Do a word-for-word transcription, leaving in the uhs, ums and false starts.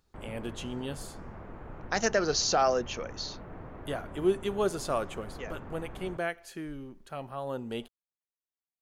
and a genius. I thought that was a solid choice. Yeah, it was it was a solid choice. Yeah. But when it came back to Tom Holland making